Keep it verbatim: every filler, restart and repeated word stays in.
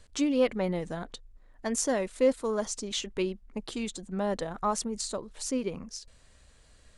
Juliet may know that, and so, fearful lest he should be accused of the murder, asked me to stop the proceedings.